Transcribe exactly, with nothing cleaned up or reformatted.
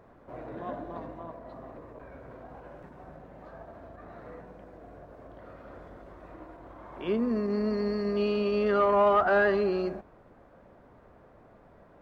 إني رأيت